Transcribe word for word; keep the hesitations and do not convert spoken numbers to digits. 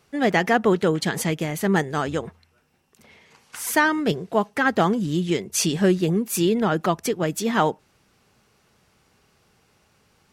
為大家報道詳細嘅新聞內容。三名國家黨議員辭去影子內閣職位之後，